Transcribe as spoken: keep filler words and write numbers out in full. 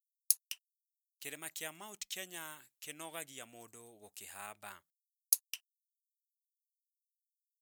Kĩrĩma kĩa Mount Kenya kĩnogagia mũndũ gũkĩhamba.